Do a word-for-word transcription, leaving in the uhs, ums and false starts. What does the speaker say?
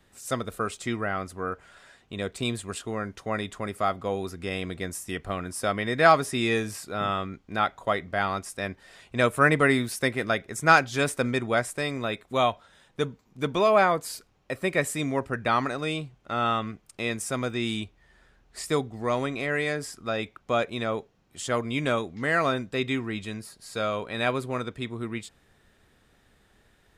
some of the first two rounds were, you know, teams were scoring twenty, twenty-five goals a game against the opponents. So, I mean, it obviously is um, not quite balanced. And, you know, for anybody who's thinking, like, it's not just a Midwest thing. Like, well, the the blowouts, I think I see more predominantly um, in some of the still growing areas. Like, but, you know, Sheldon, you know, Maryland, they do regions. So, and that was one of the people who reached